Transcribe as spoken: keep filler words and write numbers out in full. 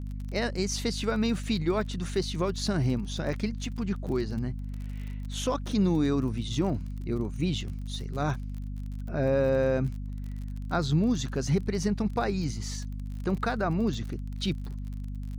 É, esse festival é meio filhote do Festival de San Remo, é aquele tipo de coisa, né? Só que no Eurovision, Eurovision, sei lá, uh, as músicas representam países. Então cada música, tipo,